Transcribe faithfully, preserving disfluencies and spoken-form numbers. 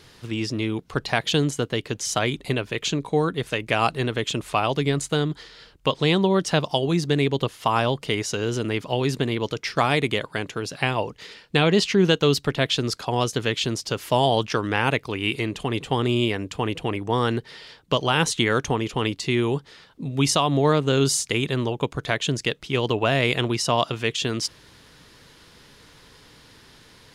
these new protections that they could cite in eviction court if they got an eviction filed against them. But landlords have always been able to file cases, and they've always been able to try to get renters out. Now, it is true that those protections caused evictions to fall dramatically in twenty twenty and twenty twenty-one. But last year, twenty twenty-two, we saw more of those state and local protections get peeled away, and we saw evictions